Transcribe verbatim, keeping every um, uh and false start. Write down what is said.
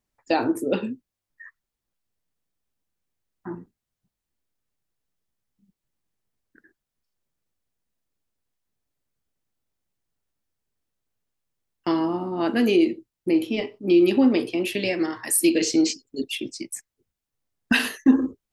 这样子。哦，那你每天你你会每天去练吗？还是一个星期只去几次？